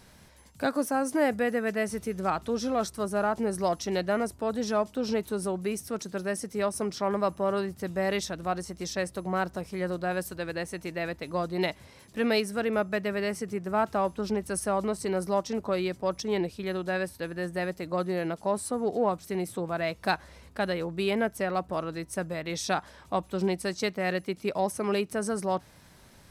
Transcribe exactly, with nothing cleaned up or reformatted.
Kako saznaje B devedeset dva, Tužilaštvo za ratne zločine danas podiže optužnicu za ubistvo četrdeset osam članova porodice Beriša dvadeset šestog marta hiljadu devetsto devedeset devete. godine. Prema izvorima B devedeset dva, ta optužnica se odnosi na zločin koji je počinjen hiljadu devetsto devedeset devete. godine na Kosovu u opštini Suva Reka, kada je ubijena cela porodica Beriša. Optužnica će teretiti osam lica za zločin